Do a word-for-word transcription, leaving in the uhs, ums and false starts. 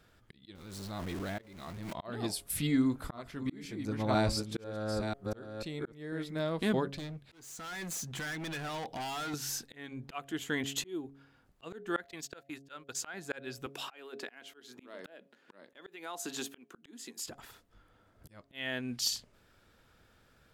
you know, this is not me ragging on him, are no. his few contributions in the last uh, thirteen years now, yeah, fourteen. Besides Drag Me to Hell, Oz, and Doctor Strange two, other directing stuff he's done besides that is the pilot to Ash versus the Evil right. Dead. Right. Everything else has just been producing stuff. Yep. And